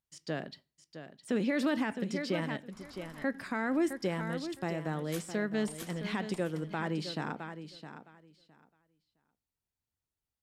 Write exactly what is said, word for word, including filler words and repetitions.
stood. Stood. So here's what happened, so here's to, Janet. What happened to Janet. Her car was Her damaged car was by a valet service, a valet and it had to go to the body shop. Body shop.